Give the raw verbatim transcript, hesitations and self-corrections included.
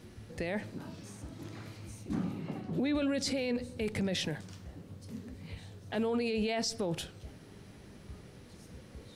There. We will retain a commissioner, and only a yes vote